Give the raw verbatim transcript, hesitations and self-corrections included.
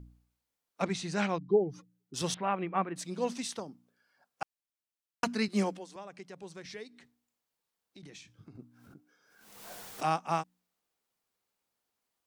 aby si zahral golf so slávnym americkým golfistom. A na tri dní ho pozval, a keď ťa pozve šejk, ideš. A, a